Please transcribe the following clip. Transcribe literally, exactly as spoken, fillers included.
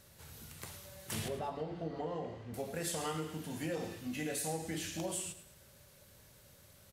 Eu vou dar mão com mão e vou pressionar meu cotovelo em direção ao pescoço